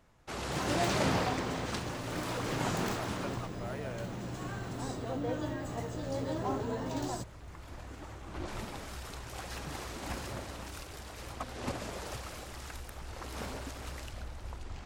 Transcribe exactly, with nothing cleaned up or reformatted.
Na praia, é.